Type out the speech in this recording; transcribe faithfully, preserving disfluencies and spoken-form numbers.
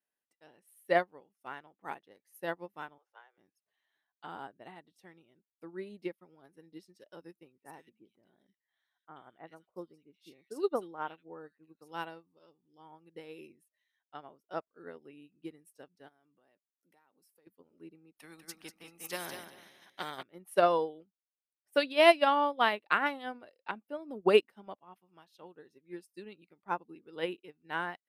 uh, several final projects, several final assignments uh, that I had to turn in, three different ones in addition to other things I had to get done um, as I'm closing this year. So it was a lot of work. It was a lot of, of long days. Um, I was up early getting stuff done, but God was faithful in leading me through to get things done. Um, and so, so yeah, y'all, like I am, I'm feeling the weight come up off of my shoulders. If you're a student, you can probably relate. If not,